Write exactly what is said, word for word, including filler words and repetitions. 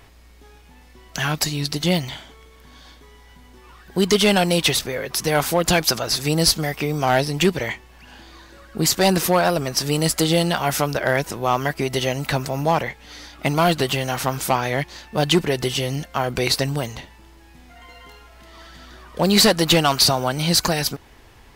How to use the Jinn. We the Jinn are nature spirits. There are four types of us: Venus, Mercury, Mars, and Jupiter. We span the four elements. Venus the Jinn are from the earth, while Mercury the Jinn come from water, and Mars the Jinn are from fire, while Jupiter the Jinn are based in wind. When you set the Jinn on someone, his class